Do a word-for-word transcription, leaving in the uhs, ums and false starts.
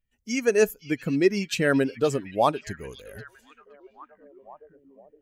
even if the committee chairman doesn't want it to go there.